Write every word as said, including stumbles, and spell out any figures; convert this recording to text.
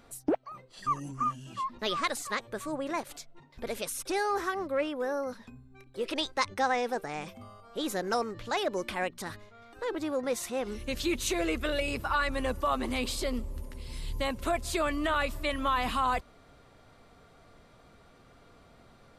Now, you had a snack before we left, but if you're still hungry, well, you can eat that guy over there. He's a non-playable character. Nobody will miss him. If you truly believe I'm an abomination, then put your knife in my heart.